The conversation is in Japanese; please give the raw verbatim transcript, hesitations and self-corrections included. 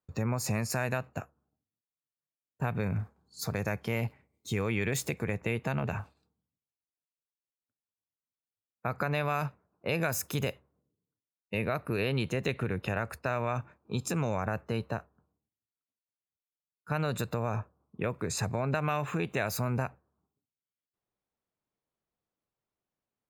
とても繊細だった。多分、それだけ気を許してくれていたのだ。あかねは絵が好きで、描く絵に出てくるキャラクターはいつも笑っていた。彼女とはよくシャボン玉を吹いて遊んだ。